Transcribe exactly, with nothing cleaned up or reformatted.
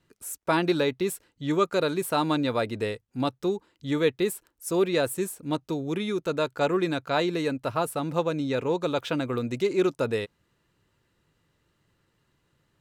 Spondylitis ಯುವಕರಲ್ಲಿ ಸಾಮಾನ್ಯವಾಗಿದೆ ಮತ್ತು ಯುವೆಟಿಸ್, ಸೋರಿಯಾಸಿಸ್ ಮತ್ತು ಉರಿಯೂತದ ಕರುಳಿನ ಕಾಯಿಲೆಯಂತಹ ಸಂಭವನೀಯ ರೋಗಲಕ್ಷಣಗಳೊಂದಿಗೆ ಇರುತ್ತದೆ.